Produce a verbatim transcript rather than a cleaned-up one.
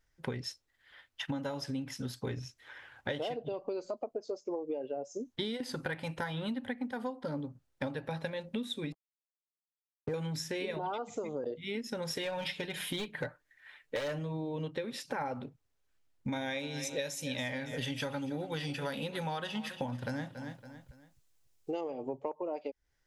Depois. Te mandar os links das coisas. Aí, Sério? tipo, Tem uma coisa só pra pessoas que vão viajar assim? isso, para quem tá indo e para quem tá voltando. É um departamento do SUS. Eu não sei Que aonde que massa, fica. velho. Isso, eu não sei aonde que ele fica. É no, no teu estado. Mas é assim, é, a gente joga no Google, a gente vai indo e uma hora a gente encontra, né? Não, é, eu vou procurar aqui.